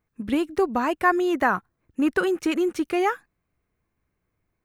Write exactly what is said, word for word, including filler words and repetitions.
Brake ᱫᱚ ᱵᱟᱭ ᱠᱟᱹᱢᱤᱭᱮᱫᱟ᱾ ᱱᱤᱛᱚᱜ ᱤᱧ ᱪᱮᱫ ᱤᱧ ᱪᱤᱠᱟᱹᱭᱟ?